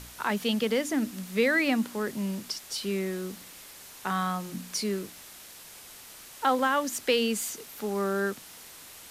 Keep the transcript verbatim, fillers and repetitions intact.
I think it is very important to um, to allow space for